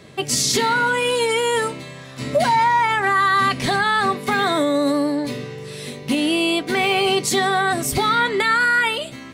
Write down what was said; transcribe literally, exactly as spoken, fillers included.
Show you where I come from. Give me just one night